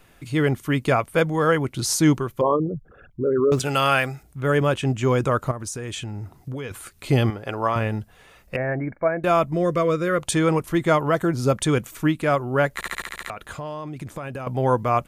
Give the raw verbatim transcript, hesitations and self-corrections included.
here in Freak Out February, which was super fun. Larry Rosen and I very much enjoyed our conversation with Kim and Ryan. And you can find out more about what they're up to and what Freak Out Records is up to at freak out rec dot com. You can find out more about